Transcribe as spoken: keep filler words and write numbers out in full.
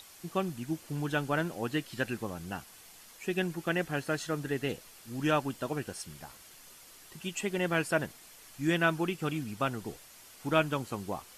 링컨 미국 국무장관은 어제 기자들과 만나 최근 북한의 발사 실험들에 대해 우려하고 있다고 밝혔습니다. 특히 최근의 발사는 유엔 안보리 결의 위반으로 불안정성과